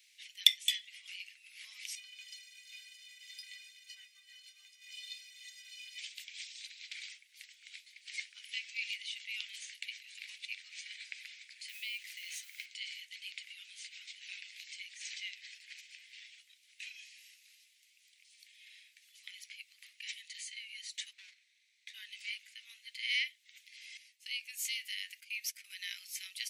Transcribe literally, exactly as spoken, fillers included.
See there, the cream's coming out, so I'm just